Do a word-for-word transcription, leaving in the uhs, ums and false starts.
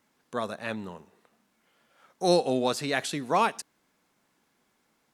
brother Amnon? Or, or was he actually right